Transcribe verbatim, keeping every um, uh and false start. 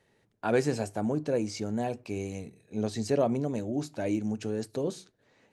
A veces hasta muy tradicional, que en lo sincero a mí no me gusta ir mucho de estos,